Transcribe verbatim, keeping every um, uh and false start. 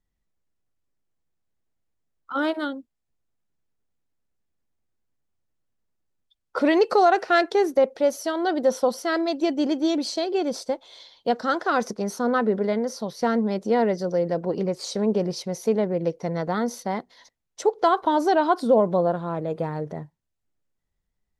Aynen. Kronik olarak herkes depresyonda, bir de sosyal medya dili diye bir şey gelişti. Ya kanka, artık insanlar birbirlerini sosyal medya aracılığıyla, bu iletişimin gelişmesiyle birlikte nedense çok daha fazla rahat zorbalar hale geldi.